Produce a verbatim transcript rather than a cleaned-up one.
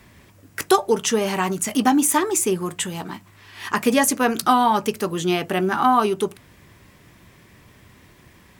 Kto určuje hranice? Iba my sami si ich určujeme. A keď ja si poviem, o, TikTok už nie je pre mňa, o, YouTube...